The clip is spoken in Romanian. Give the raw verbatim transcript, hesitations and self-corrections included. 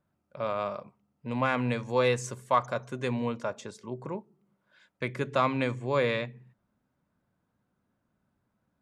uh, nu mai am nevoie să fac atât de mult acest lucru, pe cât am nevoie